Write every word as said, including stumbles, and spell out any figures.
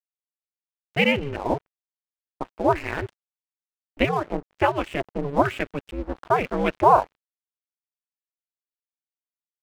They didn't know beforehand. They were in fellowship and worship with Jesus Christ, or with God.